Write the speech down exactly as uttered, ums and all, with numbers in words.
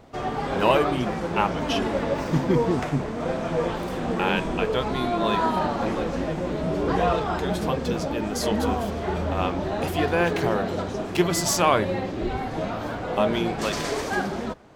No, I mean amateur. And I don't mean like, like, like ghost hunters in the sort of, um, if you're there, Karen, give us a sign. I mean like